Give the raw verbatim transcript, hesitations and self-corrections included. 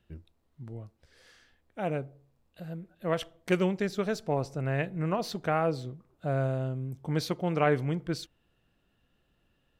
Sim. Boa. Cara, um, eu acho que cada um tem sua resposta, né? No nosso caso, um, começou com um drive muito pessoal.